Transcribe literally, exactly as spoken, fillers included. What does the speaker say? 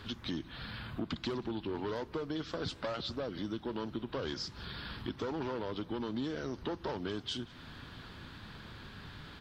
de que o pequeno produtor rural também faz parte da vida econômica do país. Então, no Jornal de Economia é totalmente